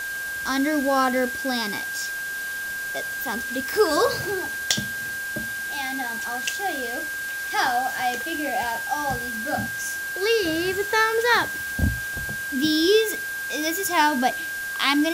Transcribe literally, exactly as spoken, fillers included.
underwater planet. That sounds pretty cool. And um, I'll show you how I figure out all these books. Leave a thumbs up. These, this is how, but I'm gonna